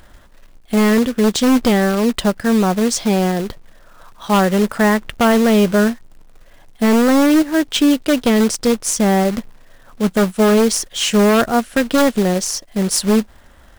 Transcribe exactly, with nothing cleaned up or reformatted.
and, reaching down, took her mother's hand, hard and cracked by labor, and laying her cheek against it, said, with a voice sure of forgiveness and sweet,